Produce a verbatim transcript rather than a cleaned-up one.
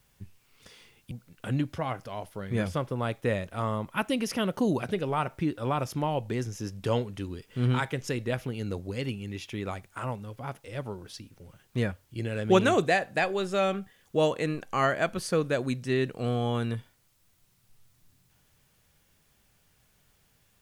a new product offering yeah. or something like that. Um, I think it's kind of cool. I think a lot of pe- a lot of small businesses don't do it. Mm-hmm. I can say definitely in the wedding industry, like I don't know if I've ever received one. Yeah, you know what I mean. Well, no, that that was um. Well, in our episode that we did on,